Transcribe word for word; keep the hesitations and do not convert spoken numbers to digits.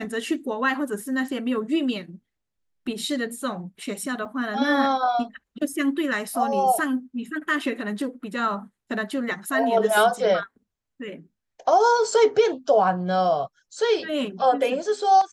择去国外或者是那些没有预免笔试的这种学校的话呢，那你就相对来说，你上你上大学可能就比较可能就两三年的时间嘛，对。哦，所以变短了，所以呃，等于是说